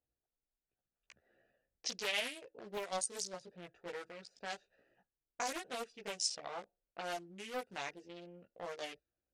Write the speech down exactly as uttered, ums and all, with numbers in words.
Today, we're also, this is also kind of Twitterverse stuff. I don't know if you guys saw, um, New York Magazine, or like